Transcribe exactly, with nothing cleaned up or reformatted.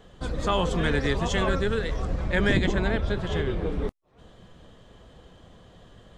Sağ olsun belediye. Teşekkür ediyoruz. Emeğe geçenlere hepsine teşekkür ediyoruz.